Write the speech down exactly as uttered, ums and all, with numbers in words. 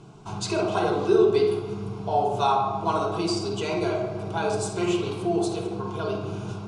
I'm just going to play a little bit of uh, one of the pieces of Django composed especially for Stefan Grappelli.